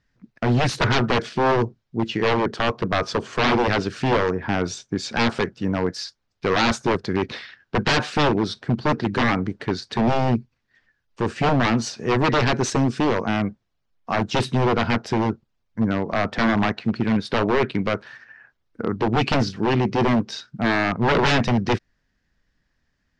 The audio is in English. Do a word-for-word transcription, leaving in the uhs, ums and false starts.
I used to have that feel which you earlier talked about. So Friday has a feel, it has this affect, you know, it's the last day of the week. But that feel was completely gone, because to me, for a few months, every day had the same feel. And I just knew that I had to, you know, uh, turn on my computer and start working. But uh, the weekends really didn't, uh, went in a different